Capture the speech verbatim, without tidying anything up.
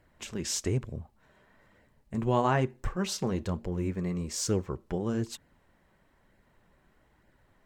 actually stable. And while I personally don't believe in any silver bullets,